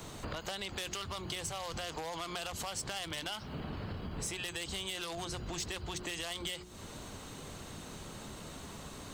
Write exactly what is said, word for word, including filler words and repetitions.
पता नहीं petrol pump कैसा होता है गोवा में, मेरा फर्स्ट टाइम है ना, इसीलिए देखेंगे, लोगों से पूछते पूछते जाएंगे।